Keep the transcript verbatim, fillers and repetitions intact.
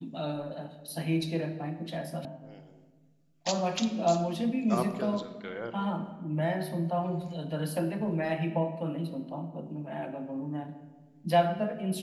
अ, सहेज के रख पाएँ, कुछ ऐसा। हम्म। और बाकी अ, मुझे भी आप म्यूजिक तो, क्या सुनते हो यार? हाँ हाँ, मैं सुनता हूँ। दरअसल देखो, मैं हिप हॉप तो नहीं सुनता हूँ, पर मैं अगर बोलूँ, मैं ज्यादातर